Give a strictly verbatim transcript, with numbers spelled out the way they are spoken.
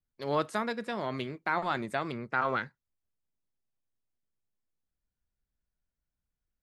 我知道那个叫什么明道啊，你知道明道吗？